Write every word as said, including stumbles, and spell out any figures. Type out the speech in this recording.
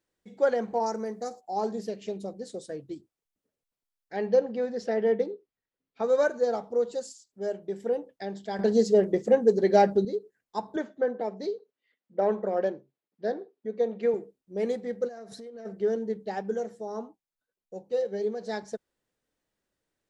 equal empowerment of all the sections of the society, and then give the side heading. However, their approaches were different and strategies were different with regard to the upliftment of the downtrodden. Then you can give, many people have seen, have given the tabular form. Okay, very much accepted.